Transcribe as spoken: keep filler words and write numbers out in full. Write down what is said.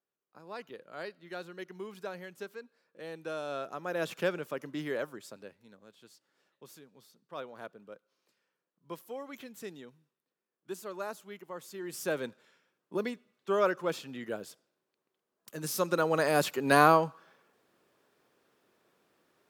I like it, all right? You guys are making moves down here in Tiffin, and uh, I might ask Kevin if I can be here every Sunday. You know, that's just, we'll see. We'll see. Probably won't happen, but before we continue, this is our last week of our Series seven. Let me throw out a question to you guys, and this is something I want to ask now